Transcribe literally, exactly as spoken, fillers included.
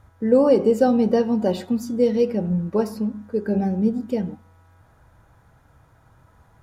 L'eau est désormais davantage considérée comme une boisson que comme un médicament.